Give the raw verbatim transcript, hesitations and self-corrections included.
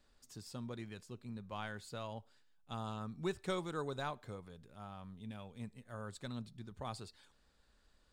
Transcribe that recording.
to somebody that's looking to buy or sell um, with COVID or without COVID, um, you know, in, or is going to do the process.